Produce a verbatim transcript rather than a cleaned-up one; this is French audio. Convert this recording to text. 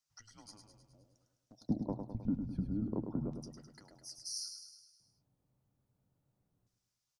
Plusieurs amendements portant article additionnel après l'article quarante-six.